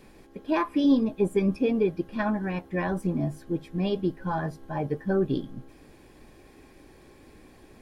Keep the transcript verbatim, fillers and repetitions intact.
The caffeine is intended to counteract drowsiness which may be caused by the codeine.